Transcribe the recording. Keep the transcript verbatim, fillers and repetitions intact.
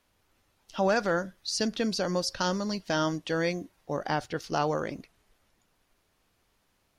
However, symptoms are most commonly found during or after flowering.